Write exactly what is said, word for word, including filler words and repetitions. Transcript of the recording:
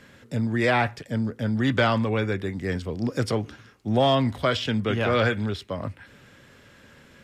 and react and and rebound the way they did in Gainesville? It's a long question, but yeah. Go ahead and respond.